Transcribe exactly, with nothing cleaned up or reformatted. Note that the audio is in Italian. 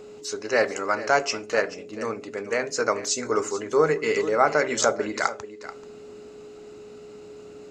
Questo determinano vantaggi in termini di non dipendenza da un singolo fornitore e elevata riusabilità.